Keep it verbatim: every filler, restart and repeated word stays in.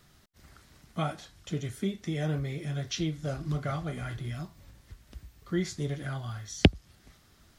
But to defeat the enemy and achieve the Magali ideal, Greece needed allies.